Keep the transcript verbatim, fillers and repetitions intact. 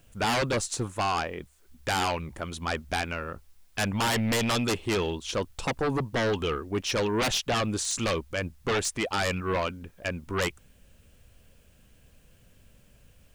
thou dost survive, down comes my banner, and my men on the hill shall topple the boulder which shall rush down the slope and burst the iron rod and break